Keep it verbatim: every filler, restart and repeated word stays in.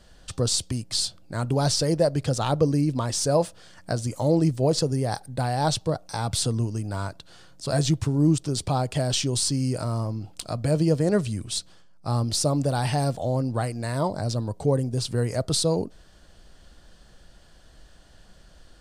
speaks. Now, do I say that because I believe myself as the only voice of the diaspora? Absolutely not. So as you peruse this podcast, you'll see um, a bevy of interviews, um, some that I have on right now as I'm recording this very episode.